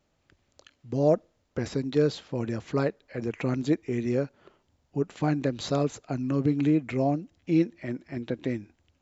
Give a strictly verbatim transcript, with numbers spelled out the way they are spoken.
Bored passengers for their flight at the transit area would find themselves unknowingly drawn in and entertained.